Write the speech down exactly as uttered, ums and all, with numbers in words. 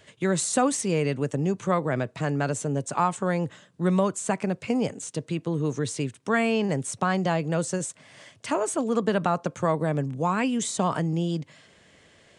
You're associated with a new program at Penn Medicine that's offering remote second opinions to people who've received brain and spine diagnosis. Tell us a little bit about the program and why you saw a need